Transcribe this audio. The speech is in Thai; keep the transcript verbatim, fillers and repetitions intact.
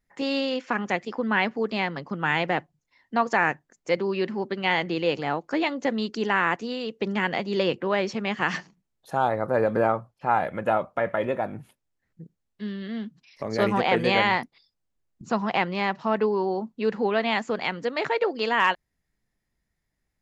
ที่ฟังจากที่คุณไม้พูดเนี่ยเหมือนคุณไม้แบบนอกจากจะดู YouTube เป็นงานอดิเรกแล้วก็ยังจะมีกีฬาที่เป็นงานอดิเรกด้วยใช่ไหมคะใช่ครับแต่จะไปแล้วใช่มันจะไปไปด้วยกันอืมส่วนสองอย่างนี้ของแอมเนี่ยจะไปด้วยกันส่วนของแอมเนี่ยพอดู YouTube แล้วเนี่ยส่วนแอมจะไม่ค่อยดูกีฬา